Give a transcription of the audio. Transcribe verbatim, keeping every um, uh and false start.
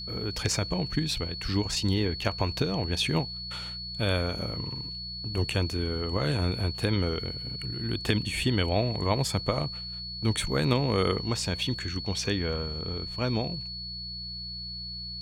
euh, très sympa en plus, bah, toujours signé Carpenter, bien sûr. Euh, donc un, de, ouais, un, un thème, euh, le, le thème du film est vraiment, vraiment sympa. Donc ouais, non, euh, moi c'est un film que je vous conseille euh, vraiment.